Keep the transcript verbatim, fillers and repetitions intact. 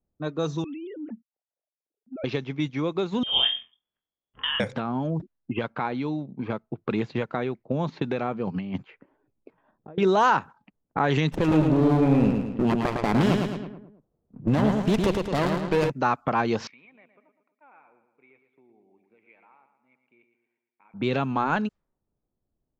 na gasolina. Já dividiu a gasolina. Então, já caiu, já, o preço já caiu consideravelmente. Aí lá, a gente alugou um, um apartamento, não fica tão perto da praia assim, né? Pra não ficar o preço exagerado, né? Porque a beira-mar,